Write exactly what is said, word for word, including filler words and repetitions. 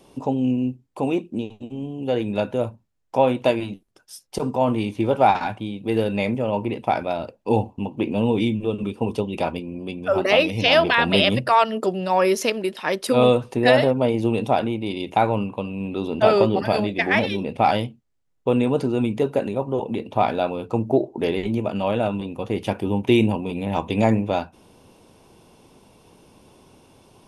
không không ít những gia đình là tức là coi, tại vì trông con thì thì vất vả, thì bây giờ ném cho nó cái điện thoại và ồ mặc định nó ngồi im luôn, mình không phải trông gì cả, mình mình Ừ hoàn toàn đấy, có thể làm khéo việc ba của mình mẹ với ấy. con cùng ngồi xem điện thoại chung. Ờ thực ra Thế. thôi mày dùng điện thoại đi để, để ta còn còn được dùng điện thoại, Ừ, con dùng điện mọi thoại người một đi để bố mẹ dùng cái. điện thoại ấy. Còn nếu mà thực ra mình tiếp cận đến góc độ điện thoại là một cái công cụ để đấy, như bạn nói là mình có thể tra cứu thông tin hoặc mình học tiếng Anh, và